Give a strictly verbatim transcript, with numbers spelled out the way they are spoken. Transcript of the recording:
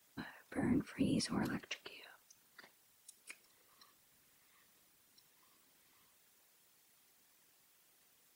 burn, freeze, or electrocute.